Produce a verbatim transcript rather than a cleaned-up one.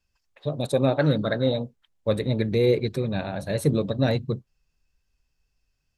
Kalau nasional kan yang ibaratnya yang proyeknya gede gitu. Nah, saya sih belum pernah ikut.